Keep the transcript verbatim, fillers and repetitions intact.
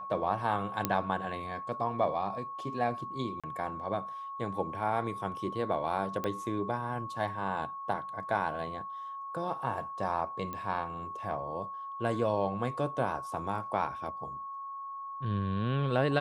แต่ว่าทางอันดามันอะไรเงี้ยก็ต้องแบบว่าเอ้ยคิดแล้วคิดอีกเหมือนกันเพราะแบบอย่างผมถ้ามีความคิดที่แบบว่าจะไปซื้อบ้านชายหาดตากอากาศอะไรเงี้ยก็อาจจะเป็นทางแถวระยองไม่ก็ตราดซะมากกว่าครับผม อืมแล้ว